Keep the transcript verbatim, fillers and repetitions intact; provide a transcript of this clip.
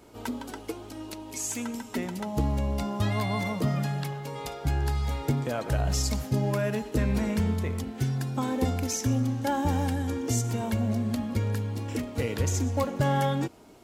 Sin temor, te abrazo fuertemente para que sientas que aún eres importante.